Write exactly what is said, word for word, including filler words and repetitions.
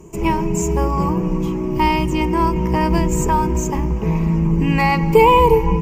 Снится луч одинокого солнца на берег.